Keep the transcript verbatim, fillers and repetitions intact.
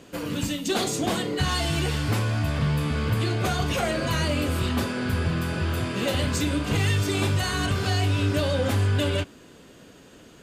Listen, just one night, you broke her life, and you can't take that away, no, no.